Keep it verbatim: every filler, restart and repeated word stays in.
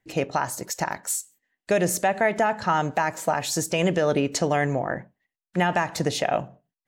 U K plastics tax. Go to specart.com backslash sustainability to learn more. Now back to the show.